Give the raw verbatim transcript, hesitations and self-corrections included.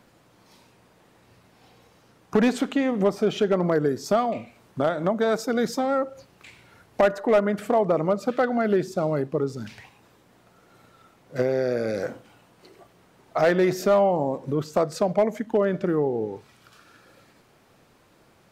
Por isso que você chega numa eleição, né, não que essa eleição é particularmente fraudada, mas você pega uma eleição aí, por exemplo. É, a eleição do Estado de São Paulo ficou entre o